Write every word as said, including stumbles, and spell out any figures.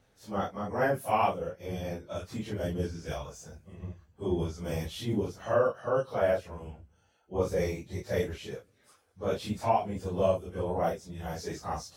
So my, my grandfather and a teacher named Missus Ellison, mm-hmm. who was, man, she was, her, her classroom was a dictatorship. But she taught me to love the Bill of Rights in the United States Constitution.